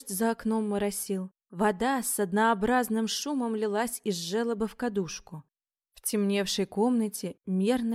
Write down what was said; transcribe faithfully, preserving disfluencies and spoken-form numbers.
за окном моросил. Вода с однообразным шумом лилась из желоба в кадушку. В темневшей комнате мерно